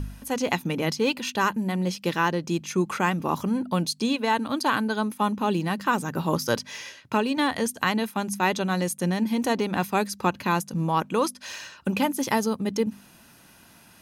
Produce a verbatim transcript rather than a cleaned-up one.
Z D F-Mediathek starten nämlich gerade die True-Crime-Wochen und die werden unter anderem von Paulina Kraser gehostet. Paulina ist eine von zwei Journalistinnen hinter dem Erfolgspodcast Mordlust und kennt sich also mit dem